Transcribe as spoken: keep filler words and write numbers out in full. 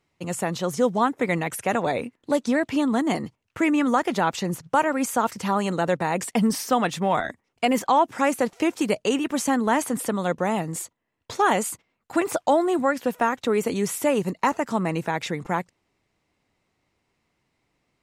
essentials you'll want for your next getaway, like European linen, premium luggage options, buttery soft Italian leather bags, and so much more. And is all priced at fifty to eighty percent less than similar brands. Plus, Quince only works with factories that use safe and ethical manufacturing practices.